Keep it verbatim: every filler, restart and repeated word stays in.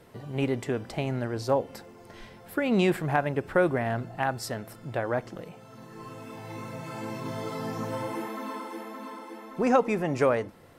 needed to obtain the result, freeing you from having to program Absinthe directly. We hope you've enjoyed